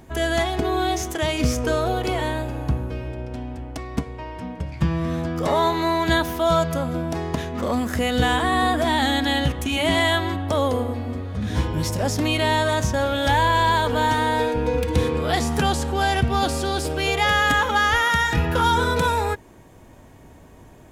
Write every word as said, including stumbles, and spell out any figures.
De nuestra historia, como una foto congelada en el tiempo, nuestras miradas hablaban, nuestros cuerpos suspiraban.